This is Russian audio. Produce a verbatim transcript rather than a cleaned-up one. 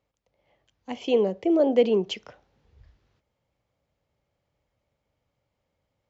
афина ты мандаринчик